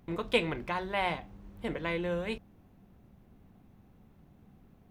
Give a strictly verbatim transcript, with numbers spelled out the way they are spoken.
มันก็เก่งเหมือนกันแหละเห็นเป็นไรเลย